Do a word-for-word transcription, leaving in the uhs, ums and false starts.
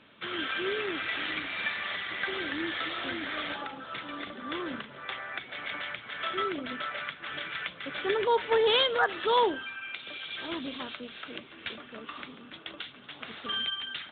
It's gonna go for him. Let's go. I will be happy to go for him.